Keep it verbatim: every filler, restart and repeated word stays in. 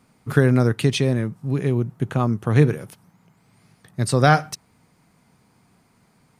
create another kitchen, it, it would become prohibitive. And so that